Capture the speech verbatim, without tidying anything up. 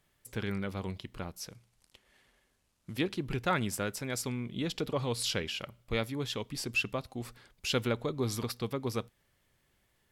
sterylne warunki pracy. W Wielkiej Brytanii zalecenia są jeszcze trochę ostrzejsze. Pojawiły się opisy przypadków przewlekłego wzrostowego zapalenia